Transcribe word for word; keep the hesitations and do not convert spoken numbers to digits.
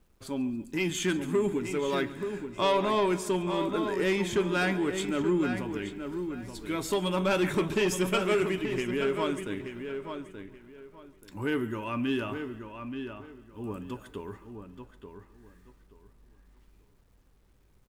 some ancient some ruins. Ancient they were like, ruins. oh were no, like, it's some oh, no, ancient some language in a ruin something. It's got some of the medical piece. If ever a video game, yeah, fine thing. Oh, here we go, Amia. Here we go, Amia. Oh, a doctor. Oh, a doctor.